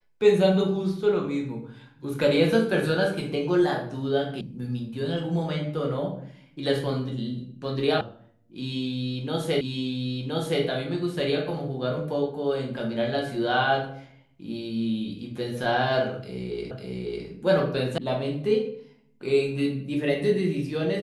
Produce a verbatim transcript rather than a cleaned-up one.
Pensando justo lo mismo. Buscaría a esas personas que tengo la duda que me mintió en algún momento o no, y las pondr- pondría. Y no sé, también me gustaría como jugar un poco en caminar la ciudad y, y pensar, eh, eh, bueno, pensar en la mente, eh, de diferentes decisiones